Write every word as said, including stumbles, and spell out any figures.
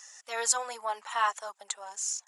There is only one path open to us.